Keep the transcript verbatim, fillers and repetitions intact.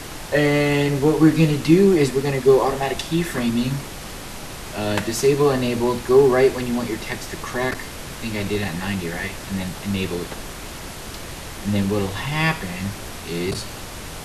And what we're going to do is we're going to go automatic keyframing, uh, disable enabled, go right when you want your text to crack. I think I did at ninety, right? And then enable it. And then what will happen is